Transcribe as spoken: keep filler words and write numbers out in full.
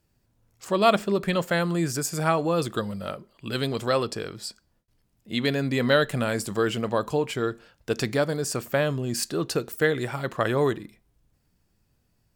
For a lot of Filipino families, this is how it was growing up, living with relatives. Even in the Americanized version of our culture, the togetherness of family still took fairly high priority.